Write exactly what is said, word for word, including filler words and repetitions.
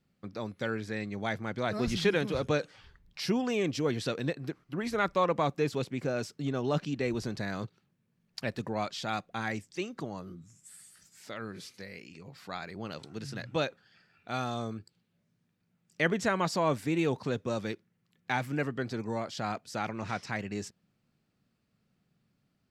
on, on Thursday, and your wife might be like, well, you should enjoy it, but truly enjoy yourself. And the, the reason I thought about this was because, you know, Lucky Day was in town at the garage shop, I think on Thursday or Friday, one of them, but it's that. But um, every time I saw a video clip of it, I've never been to the garage shop, so I don't know how tight it is.